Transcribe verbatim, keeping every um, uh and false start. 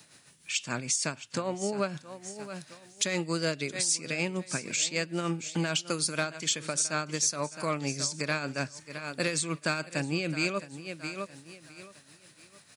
Šta li sad to muva? Čeng udari u sirenu, pa još jednom, na što uzvratiše fasade sa okolnih zgrada. Rezultata nije bilo.